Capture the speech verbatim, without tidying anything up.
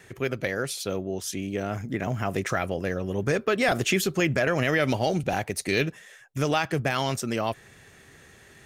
They play the Bears, so we'll see, uh, you know, how they travel there a little bit. But yeah, the Chiefs have played better. Whenever you have Mahomes back, it's good. The lack of balance in the offense